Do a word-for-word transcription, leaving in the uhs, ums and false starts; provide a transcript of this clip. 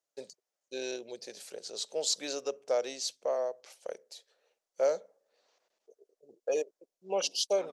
senti que muita diferença. Se conseguires adaptar isso, pá, perfeito. Hã? É, nós gostamos.